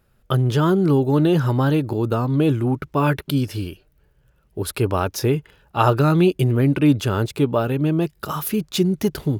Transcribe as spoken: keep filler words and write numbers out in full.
अनजान लोगों ने हमारे गोदाम में लूट पाट की थी, उसके बाद से आगामी इन्वेंट्री जाँच के बारे में मैं काफ़ी चिंतित हूँ।